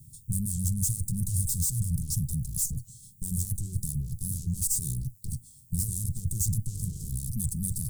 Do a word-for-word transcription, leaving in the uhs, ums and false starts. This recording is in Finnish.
niin meillä on semmoinen seitsemän kahdeksan sadan prosentin kasvu viimeiseen kuuteen vuoteen ihan vasta siivattu. Niin se kertoo kyllä sitä potentiaalia, että mikä,